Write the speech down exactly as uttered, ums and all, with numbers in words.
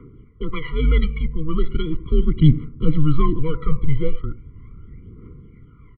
over how many people were lifted out of poverty as a result of our company's effort.